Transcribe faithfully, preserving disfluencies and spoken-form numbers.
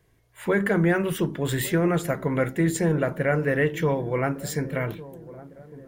Fue cambiando su posición hasta convertirse en lateral derecho o volante central.